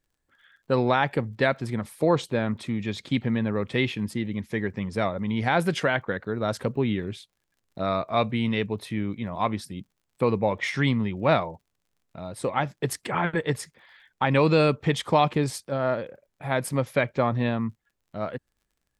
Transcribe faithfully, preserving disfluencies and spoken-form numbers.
the lack of depth is going to force them to just keep him in the rotation and see if he can figure things out. I mean, he has the track record the last couple of years uh, of being able to, you know, obviously throw the ball extremely well. Uh, so I, it's got it's, I know the pitch clock has uh, had some effect on him. Uh,